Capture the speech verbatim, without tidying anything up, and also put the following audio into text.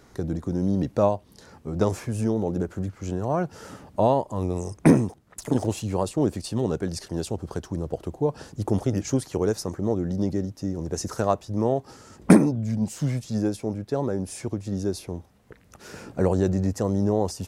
cadre de l'économie, mais pas euh, d'infusion dans le débat public plus général, à un, un, une configuration où effectivement on appelle discrimination à peu près tout et n'importe quoi, y compris des choses qui relèvent simplement de l'inégalité. On est passé très rapidement d'une sous-utilisation du terme à une surutilisation. Alors il y a des déterminants institutionnels